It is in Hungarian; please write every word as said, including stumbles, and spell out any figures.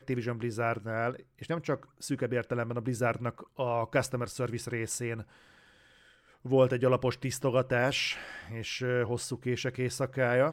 Activision Blizzardnál, és nem csak szűkebb értelemben a Blizzardnak a customer service részén volt egy alapos tisztogatás, és hosszú kések éjszakája,